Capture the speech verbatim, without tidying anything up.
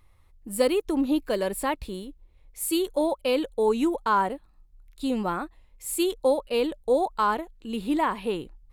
जरी तुम्ही कलरसाठी सीओएलओयूआर किंवा सीओएलओआर लिहिला आहे.